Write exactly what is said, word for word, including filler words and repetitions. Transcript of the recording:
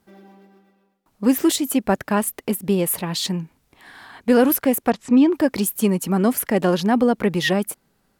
Вы слушаете подкаст эс би эс Russian. Белорусская спортсменка Кристина Тимановская должна была пробежать